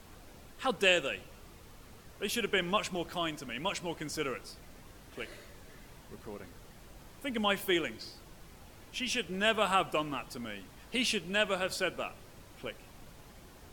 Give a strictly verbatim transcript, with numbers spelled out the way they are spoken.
How dare they? They should have been much more kind to me, much more considerate. Click. Recording. Think of my feelings. She should never have done that to me. He should never have said that. Click.